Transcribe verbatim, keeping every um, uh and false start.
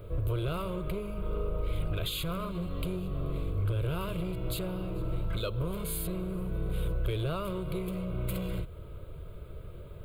बुलाओगे न शाम की करारी चाय लबों से पिलाओगे।